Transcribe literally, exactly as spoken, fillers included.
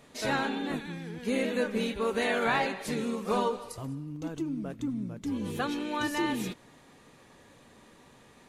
Give the people their right to vote. Someone has